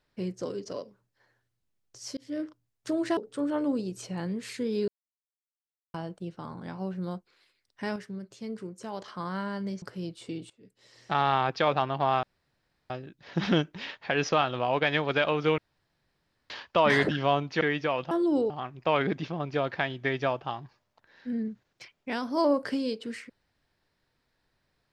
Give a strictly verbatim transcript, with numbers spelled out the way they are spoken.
可以走一走。其实中山中山路以前是一个大的地方，然后什么还有什么天主教堂啊，那些可以去一去。啊，教堂的话，还是算了吧。我感觉我在欧洲到一个地方就一教堂，路啊，到一个地方就要看一堆教堂。嗯，然后可以就是